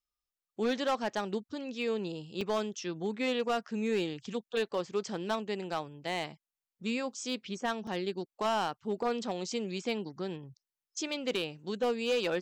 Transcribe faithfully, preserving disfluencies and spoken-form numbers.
올 들어 가장 높은 기온이 이번 주 목요일과 금요일 기록될 것으로 전망되는 가운데 뉴욕시 비상관리국과 보건정신위생국은 시민들이 무더위에